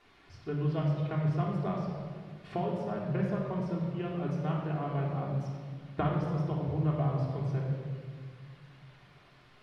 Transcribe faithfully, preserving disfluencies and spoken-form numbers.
Wenn du sagst, ich kann mich samstags Vollzeit besser konzentrieren als nach der Arbeit abends, dann ist das doch ein wunderbares Konzept.